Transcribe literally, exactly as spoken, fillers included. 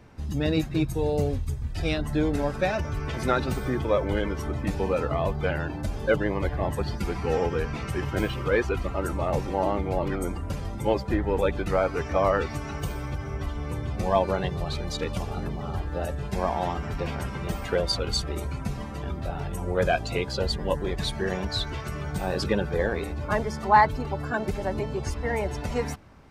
many people can't do nor fathom. It's not just the people that win, it's the people that are out there, and everyone accomplishes the goal. They, they finish a race that's one hundred miles long, longer than most people like to drive their cars. We're all running Western States one hundred mile, but we're all on a different you know, trail, so to speak. And uh, you know, where that takes us and what we experience uh, is going to vary. I'm just glad people come because I think the experience gives